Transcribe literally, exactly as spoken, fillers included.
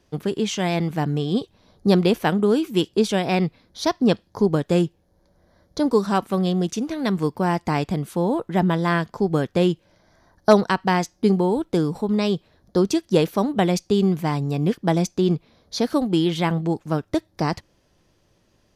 với Israel và Mỹ nhằm để phản đối việc Israel sáp nhập khu bờ Tây. Trong cuộc họp vào ngày mười chín tháng năm vừa qua tại thành phố Ramallah, khu bờ Tây, ông Abbas tuyên bố từ hôm nay, Tổ chức Giải phóng Palestine và Nhà nước Palestine sẽ không bị ràng buộc vào tất cả